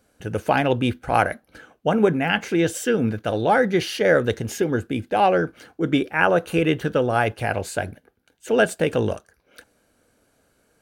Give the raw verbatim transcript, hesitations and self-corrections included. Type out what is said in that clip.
to the final beef product. One would naturally assume that the largest share of the consumer's beef dollar would be allocated to the live cattle segment. So let's take a look.